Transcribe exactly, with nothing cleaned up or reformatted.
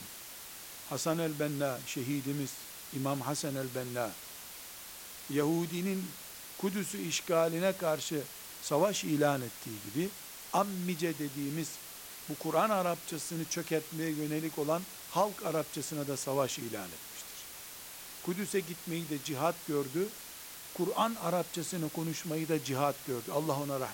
Hasan el-Benna şehidimiz İmam Hasan el-Benna Yahudinin Kudüs'ü işgaline karşı savaş ilan ettiği gibi ammice dediğimiz bu Kur'an Arapçasını çökertmeye yönelik olan halk Arapçasına da savaş ilan etmiştir. Kudüs'e gitmeyi de cihat gördü. Kur'an Arapçasını konuşmayı da cihat gördü. Allah ona rahmet